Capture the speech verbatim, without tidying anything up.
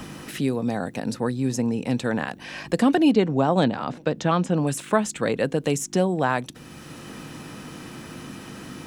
Few Americans were using the internet. The company did well enough, but Johnson was frustrated that they still lagged